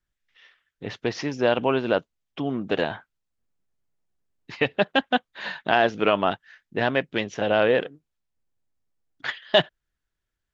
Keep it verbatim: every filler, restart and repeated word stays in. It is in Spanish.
Especies de árboles de la tundra. Ah, es broma. Déjame pensar, a ver.